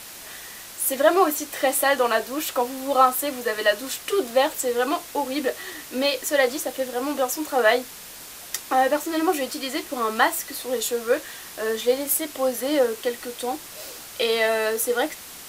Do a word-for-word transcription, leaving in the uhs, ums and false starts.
C'est vraiment aussi très sale dans la douche. Quand vous vous rincez, vous avez la douche toute verte, c'est vraiment horrible. Mais cela dit, ça fait vraiment bien son travail. Euh, personnellement, je l'ai utilisé pour un masque sur les cheveux. Euh, je l'ai laissé poser euh, quelques temps. Et euh, c'est vrai que